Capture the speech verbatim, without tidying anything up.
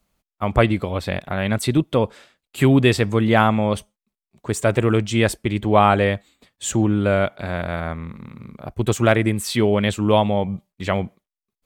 a un paio di cose. Allora, innanzitutto chiude, se vogliamo, questa trilogia spirituale sul ehm, appunto sulla redenzione, sull'uomo, diciamo,